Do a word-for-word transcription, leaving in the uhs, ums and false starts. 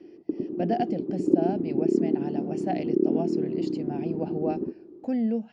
بدأت القصة بوسم على وسائل التواصل الاجتماعي وهو كل